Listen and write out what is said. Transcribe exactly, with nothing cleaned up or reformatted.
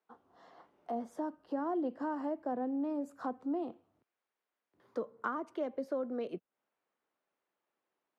ایسا کیا لکھا ہے کرن نے اس خط میں؟ تو آج کے ایپیسوڈ میں